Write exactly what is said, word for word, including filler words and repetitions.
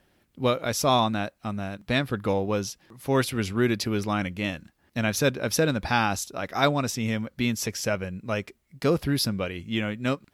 what I saw on that on that Bamford goal was Forrester was rooted to his line again. And I've said I've said in the past, like, I want to see him being six seven, like, go through somebody. You know, no